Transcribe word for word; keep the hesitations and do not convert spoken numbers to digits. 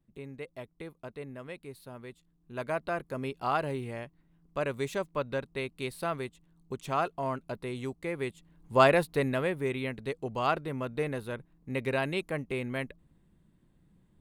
Covid ਉੱਨੀ ਦੇ active ਅਤੇ ਨਵੇਂ ਕੇਸਾਂ ਵਿੱਚ ਲਗਾਤਾਰ ਕਮੀ ਆ ਰਹੀ ਹੈ, ਪਰ ਵਿਸ਼ਵ ਪੱਧਰ ਤੇ ਕੇਸਾਂ ਵਿੱਚ ਉਛਾਲ ਆਉਣ ਅਤੇ ਯੂਕੇ ਵਿੱਚ ਵਾਇਰਸ ਦੇ ਨਵੇਂ ਵੇਰੀਐਂਟ ਦੇ ਉਭਾਰ ਦੇ ਮੱਦੇਨਜ਼ਰ ਨਿਗਰਾਨੀ ਕੰਟੇਨਮੈਂਟ